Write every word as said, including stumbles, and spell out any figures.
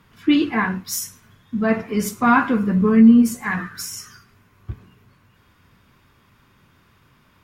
Prealps, but is part of the Bernese Alps.